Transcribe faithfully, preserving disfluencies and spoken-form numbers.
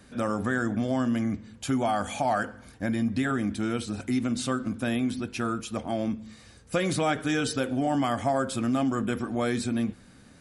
that are very warming to our heart and endearing to us, even certain things, the church, the home. Things like this that warm our hearts in a number of different ways. And in